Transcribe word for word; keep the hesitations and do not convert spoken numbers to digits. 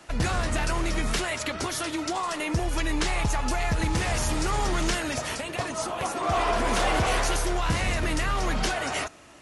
Guns, I don't even flinch. Can push all you want, ain't moving an inch. I rarely miss, you know I'm relentless. Ain't got a choice, no way to prevent it. Just who I am and I don't regret it.